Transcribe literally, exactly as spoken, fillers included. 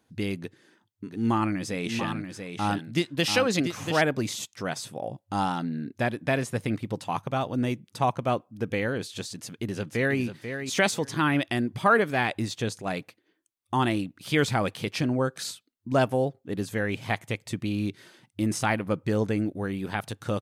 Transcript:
big modernization. Modernization. Um, the, the show um, is incredibly the, the sh- stressful. Um, that that is the thing people talk about when they talk about The Bear. Is just it's it is a very, a very stressful time, and part of that is just like on a here's how a kitchen works level. It is very hectic to be inside of a building where you have to cook